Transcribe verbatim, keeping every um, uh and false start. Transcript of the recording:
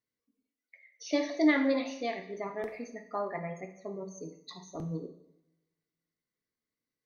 Llyfr sy'n amlinellu'r egwyddorion Cristnogol gan Isaac Thomas yw Tros Fy Mhlith.